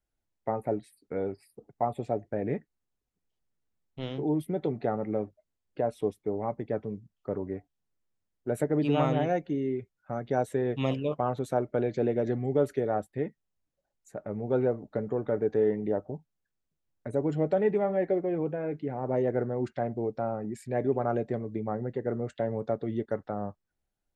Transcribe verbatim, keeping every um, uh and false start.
पाँच साल पाँच सौ साल पहले, हम्म तो उसमें तुम क्या मतलब क्या सोचते हो वहां पे क्या तुम करोगे? ऐसा कभी कि दिमाग में मान आया कि हाँ क्या से मतलब पाँच सौ साल पहले चलेगा जब मुगल्स के राज थे, स- मुगल जब कंट्रोल करते थे इंडिया को, ऐसा कुछ होता नहीं दिमाग में? कभी कभी होता है कि हाँ भाई अगर मैं उस टाइम पे होता, ये सिनेरियो बना लेते हैं हम लोग दिमाग में कि अगर मैं उस टाइम होता तो ये करता।